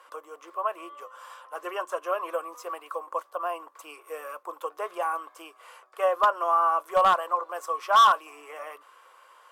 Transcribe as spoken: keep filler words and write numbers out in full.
di oggi pomeriggio. La devianza giovanile è un insieme di comportamenti eh, appunto devianti che vanno a violare norme sociali e